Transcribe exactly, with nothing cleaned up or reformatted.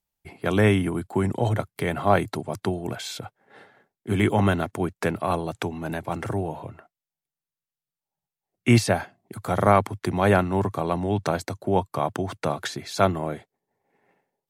ja leijui kuin ohdakkeen haituva tuulessa yli omenapuitten alla tummenevan ruohon. Isä, joka raaputti majan nurkalla multaista kuokkaa puhtaaksi, sanoi,